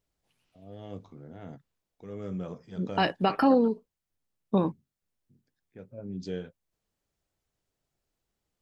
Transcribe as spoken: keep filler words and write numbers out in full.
아, 그래. 그러면 막 약간, 아, 마카오, 어, 음, 약간 이제